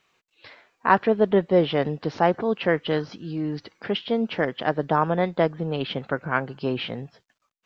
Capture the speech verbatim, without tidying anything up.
After the division, disciple churches used "Christian church" as a dominant designation for congregations.